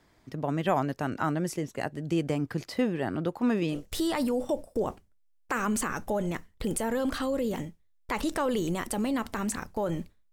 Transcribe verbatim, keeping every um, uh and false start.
inte bara med Iran utan andra muslimska, att det är den kulturen. Och då kommer vi in ที่อายุหกขวบตามสากลเนี่ยถึงจะเริ่มเข้าเรียนแต่ที่เกาหลีเนี่ยจะไม่นับตามสากล